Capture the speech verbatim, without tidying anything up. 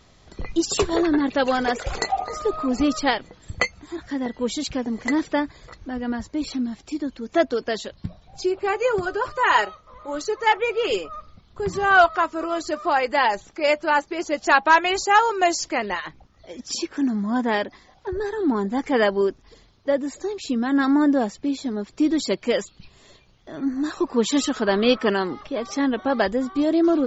این چی بلا مرتبان است؟ مثل کوزه چرب. هر قدر کوشش کردم که نفته مگم از پیشم افتید و توته توته شد. چی کردی او دختر؟ اوشو تبریگی کجا اوقف روش فایده است که تو از پیش چپه میشه و مشکنه. چی کنم مادر؟ مرا مانده کرده بود. در دستایم شیمه نماند و از پیشم افتید و شکست. من خود کوشش خودم میکنم که یک چند رپه بعد از بیاریم و رو